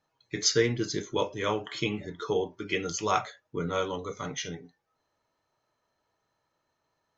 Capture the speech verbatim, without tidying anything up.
It seemed as if what the old king had called beginner's luck were no longer functioning.